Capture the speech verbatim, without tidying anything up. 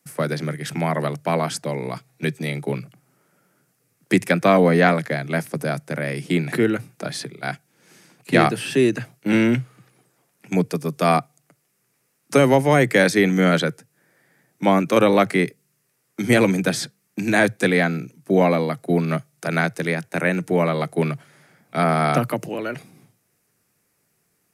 leffat esimerkiksi Marvel-palastolla nyt niin kuin pitkän tauon jälkeen leffateattereihin. Kyllä. Tai silleen. Kiitos ja, siitä. Mm, mutta tota, toi on vaan vaikea siinä myös, että mä oon todellakin mieluummin tässä näyttelijän puolella kun, tai näyttelijättären puolella kun... Ää, takapuolella.